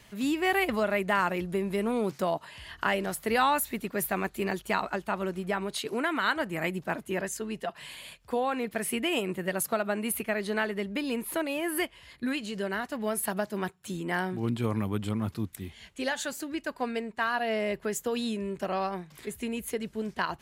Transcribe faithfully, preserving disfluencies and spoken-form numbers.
vivere e vorrei dare il benvenuto ai nostri ospiti questa mattina al, tia- al tavolo di Diamoci una mano. Direi di partire subito con il presidente della scuola bandistica regionale del Bellinzonese, Luigi Donato. Buon sabato mattina. Buongiorno, buongiorno a tutti. Ti lascio subito commentare questo intro, questo inizio di puntata.